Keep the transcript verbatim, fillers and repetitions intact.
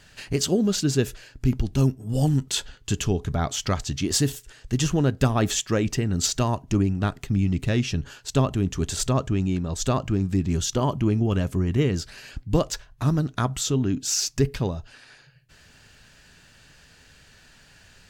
It's almost as if people don't want to talk about strategy. It's as if they just want to dive straight in and start doing that communication, start doing Twitter, start doing email, start doing video, start doing whatever it is. But I'm an absolute stickler.